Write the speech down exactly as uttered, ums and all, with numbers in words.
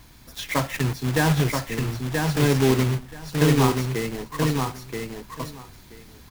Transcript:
obstructions and obstructions and snowboarding, snowboarding, and cross-masking and cross-masking.